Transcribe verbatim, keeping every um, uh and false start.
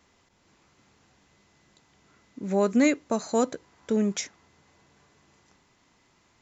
водный поход тунч